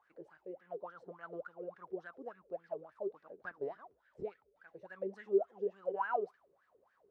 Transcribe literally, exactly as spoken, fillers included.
com la boca o entreposar, podem pensar una foto per veure. Sí, que això també ens ajuda, ens ajudarà